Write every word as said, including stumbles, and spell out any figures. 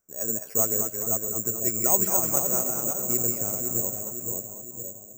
Alan Struggle. Und deswegen glaube ich auch, dass es geben kann.